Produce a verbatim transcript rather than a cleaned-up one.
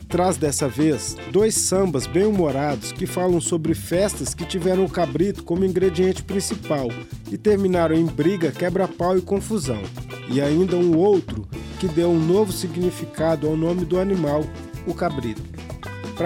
traz dessa vez dois sambas bem-humorados que falam sobre festas que tiveram o cabrito como ingrediente principal e terminaram em briga, quebra-pau e confusão. E ainda um outro que deu um novo significado ao nome do animal, o cabrito.